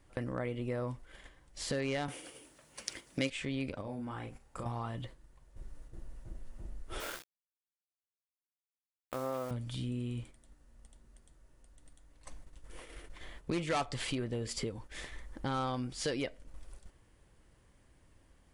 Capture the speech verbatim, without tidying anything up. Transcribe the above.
and ready to go. So yeah, make sure you, oh my god. Oh gee. We dropped a few of those too. Um, so yep.